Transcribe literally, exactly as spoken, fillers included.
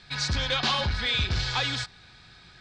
To the O V. I used